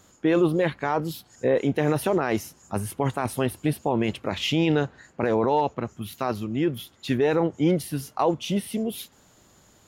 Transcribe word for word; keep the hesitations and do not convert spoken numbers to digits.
pelos mercados é, internacionais. As exportações, principalmente para a China, para a Europa, para os Estados Unidos, tiveram índices altíssimos